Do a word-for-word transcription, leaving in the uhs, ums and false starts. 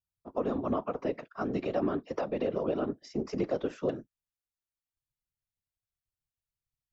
Napoleon Bonapartek handik eraman eta bere logelan zintzilikatu zuen.